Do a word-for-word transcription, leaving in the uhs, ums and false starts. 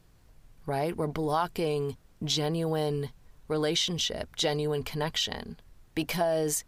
right? We're blocking genuine relationship, genuine connection, because